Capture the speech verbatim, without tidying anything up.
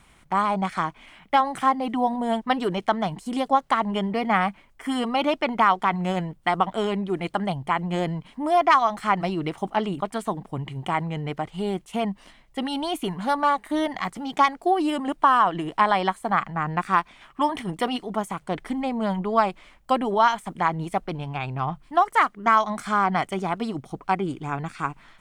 ได้นะคะดาวอังคารในดวงเมืองมันอยู่ในตำแหน่งที่เรียกว่าการเงินด้วยนะคือไม่ได้เป็นดาวการเงินแต่บังเอิญอยู่ในตำแหน่งการเงินเมื่อดาวอังคารมาอยู่ในภพอริก็จะส่งผลถึงการเงินในประเทศเช่นจะมีหนี้สินเพิ่มมากขึ้นอาจจะมีการกู้ยืมหรือเปล่าหรืออะไรลักษณะนั้นนะคะรวมถึงจะมีอุปสรรคเกิดขึ้นในเมืองด้วยก็ดูว่าสัปดาห์นี้จะเป็นยังไงเนาะนอกจากดาวอังคารน่ะจะย้ายไปอยู่ภพอริแล้วนะคะ